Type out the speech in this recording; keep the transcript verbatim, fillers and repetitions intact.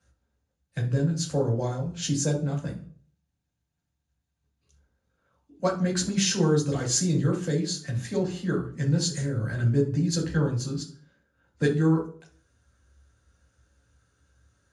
And then, as for a while, she said nothing. What makes me sure is that I see in your face and feel here in this air and amid these appearances that you're